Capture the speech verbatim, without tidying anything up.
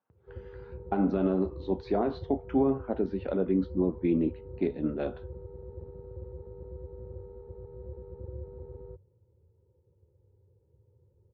An seiner Sozialstruktur hatte sich allerdings nur wenig geändert.